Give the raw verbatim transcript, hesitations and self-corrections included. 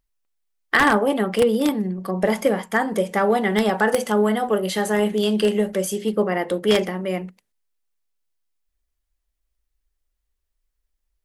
Ah, bueno, qué bien, compraste bastante, está bueno, ¿no? Y aparte está bueno porque ya sabes bien qué es lo específico para tu piel también.